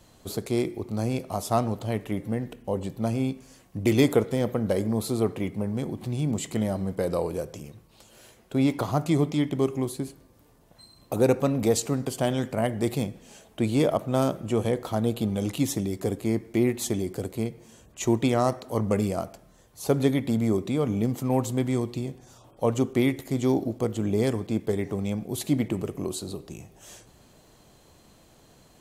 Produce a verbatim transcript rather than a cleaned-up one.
हो सके उतना ही आसान होता है ट्रीटमेंट, और जितना ही डिले करते हैं अपन डायग्नोसिस और ट्रीटमेंट में उतनी ही मुश्किलें हमें पैदा हो जाती हैं। तो ये कहाँ की होती है ट्यूबरकुलोसिस? अगर अपन गैस्ट्रोइंटेस्टाइनल ट्रैक्ट देखें तो ये अपना जो है खाने की नलकी से लेकर के पेट से लेकर के छोटी आंत और बड़ी आंत सब जगह टीबी होती है, और लिम्फ नोड्स में भी होती है, और जो पेट के जो ऊपर जो लेयर होती है पेरिटोनियम उसकी भी ट्यूबरकुलोसिस होती है।